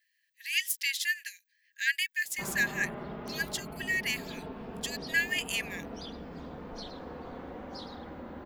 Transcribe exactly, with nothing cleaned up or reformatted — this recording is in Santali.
ᱨᱮᱹᱞ ᱥᱴᱮᱥᱚᱱ ᱫᱚ ᱟᱰᱮᱯᱟᱥᱮ ᱥᱟᱦᱟᱨ ᱯᱚᱧᱪᱚᱠᱩᱞᱟ ᱨᱮᱦᱚᱸ ᱡᱚᱛᱱᱟᱣᱮ ᱮᱢᱟ।